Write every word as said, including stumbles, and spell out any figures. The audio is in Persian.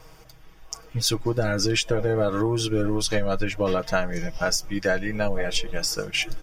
این سکوت ارزش داره و روز به روز قیمتش بالاتر میره، پس بی دلیل نباید شکسته بشه.